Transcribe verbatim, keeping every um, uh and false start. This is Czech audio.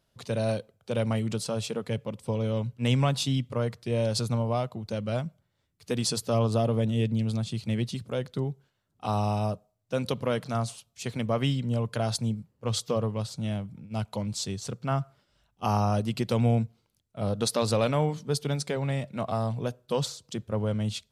které, které mají už docela široké portfolio. Nejmladší projekt je Seznamová Q T B, který se stal zároveň jedním z našich největších projektů a tento projekt nás všechny baví, měl krásný prostor vlastně na konci srpna a díky tomu dostal zelenou ve Studentské unii, no a letos připravujeme již